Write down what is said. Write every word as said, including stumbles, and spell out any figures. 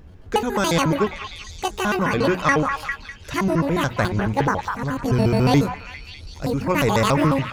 ก็ทำไมอ่ะมึงก็ถ้าหน่อยเรื่องเอาถ้ามึงไม่อยากแต่งมึงก็บอกพ่อไปเลยอายุเท่าไหร่แล้วมึง